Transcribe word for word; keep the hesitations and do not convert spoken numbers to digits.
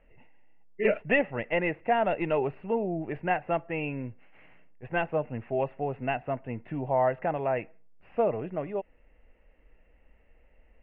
it's yeah. different, and it's kind of, you know, it's smooth. It's not something, it's not something forceful. It's not something too hard. It's kind of like subtle. You know, you